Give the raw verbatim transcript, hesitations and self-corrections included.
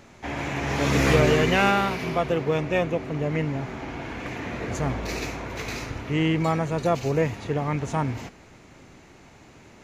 Untuk biayanya empat ribu N T untuk penjaminnya. Bisa di mana saja boleh, silakan pesan.